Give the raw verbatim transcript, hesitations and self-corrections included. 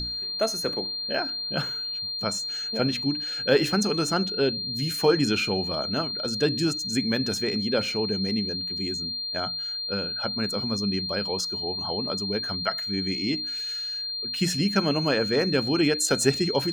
Das ist der Punkt. Ja, ja. Passt. Ja. Fand ich gut. Äh, ich fand es auch interessant, äh, wie voll diese Show war. Ne? Also da, dieses Segment, das wäre in jeder Show der Main Event gewesen. Ja? Äh, hat man jetzt auch immer so nebenbei rausgehauen. Also Welcome Back W W E. Keith Lee kann man nochmal erwähnen, der wurde jetzt tatsächlich offiziell